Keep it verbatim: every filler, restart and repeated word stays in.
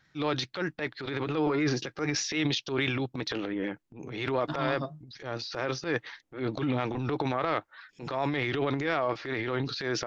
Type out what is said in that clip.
Logical type की होती थी, मतलब वही लगता था कि सेम स्टोरी लूप में चल रही है। हीरो आता हाँ है हाँ। अ, शहर से, गुल- गुंडों को मारा, गांव में हीरो बन गया, और फिर हीरोइन को से